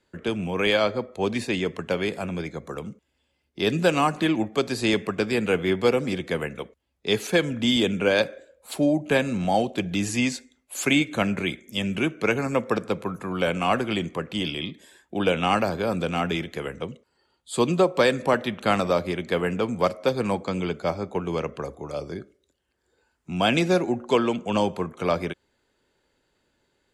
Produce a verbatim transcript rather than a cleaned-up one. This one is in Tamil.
முறையாக பொதி செய்யப்பட்டவை அனுமதிக்கப்படும். எந்த நாட்டில் உற்பத்தி செய்யப்பட்டது என்ற விவரம் இருக்க வேண்டும். எஃப் எம் டி என்ற food and mouth disease free country என்று பிரகடனப்படுத்தப்பட்டுள்ள நாடுகளின் பட்டியலில் உள்ள நாடாக அந்த நாடு இருக்க வேண்டும். சொந்த பயன்பாட்டிற்கானதாக இருக்க வேண்டும். வர்த்தக நோக்கங்களுக்காக கொண்டு வரப்படக்கூடாது. மனிதர் உட்கொள்ளும் உணவுப் பொருட்களாக